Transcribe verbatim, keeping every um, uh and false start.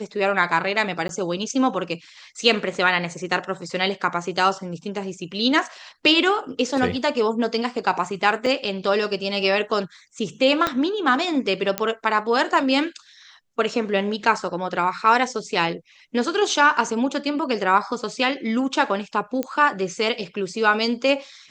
estudiar una carrera me parece buenísimo porque siempre se van a necesitar profesionales capacitados en distintas disciplinas, pero eso no sí. quita que vos no tengas que capacitarte en todo lo que tiene que ver con sistemas mínimamente, pero por, para poder también, por ejemplo, en mi caso como trabajadora social, nosotros ya hace mucho tiempo que el trabajo social lucha con esta puja de ser exclusivamente